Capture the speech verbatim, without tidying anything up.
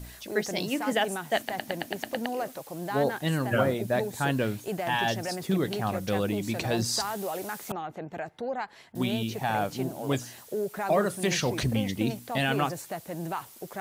percent you, because that's that, well, in a way, that kind of adds to accountability, because we have, with artificial community, and I'm not